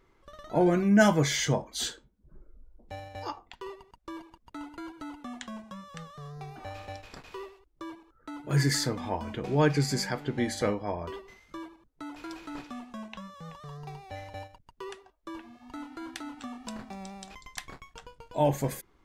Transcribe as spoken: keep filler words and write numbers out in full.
Oh, another shot. Why is this so hard? Why does this have to be so hard? Oh, for